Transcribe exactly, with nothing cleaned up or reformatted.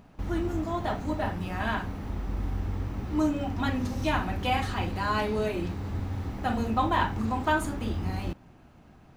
เฮ้ยมึงก็แต่พูดแบบเนี้ยมึงมันทุกอย่างมันแก้ไขได้เว้ยแต่มึงต้องแบบมึงต้องตั้งสติไง